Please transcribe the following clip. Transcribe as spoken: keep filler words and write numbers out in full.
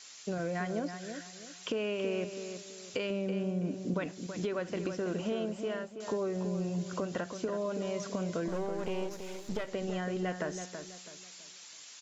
nueve años, que eh, bueno, llegó al servicio de urgencias con contracciones, con dolores, ya tenía dilatación.